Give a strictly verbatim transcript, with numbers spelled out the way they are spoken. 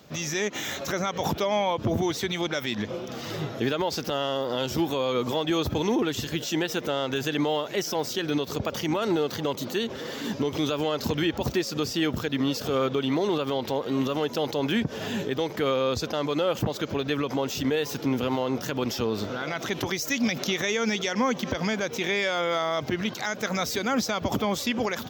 disait, très important pour vous aussi au niveau de la ville. Évidemment, c'est un, un jour euh, grandiose pour nous. Le circuit de Chimay, c'est un des éléments essentiels de notre patrimoine, de notre identité. Donc nous avons introduit et porté ce dossier auprès du ministre Dolimon. Nous avons, enten- nous avons été entendus. Et donc euh, c'est un bonheur. Je pense que pour le développement de Chimay, c'est une, vraiment une très bonne chose. Un attrait touristique, mais qui rayonne également et qui permet d'attirer euh, un public international. C'est important aussi pour les